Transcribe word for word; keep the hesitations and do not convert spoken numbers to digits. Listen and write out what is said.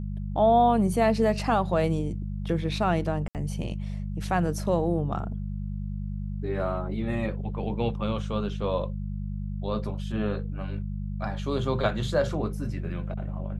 哦，你现在是在忏悔你就是上一段感情你犯的错误吗？对呀，因为我跟我跟我朋友说的时候，我总是能，哎，说的时候感觉是在说我自己的那种感觉，好吧，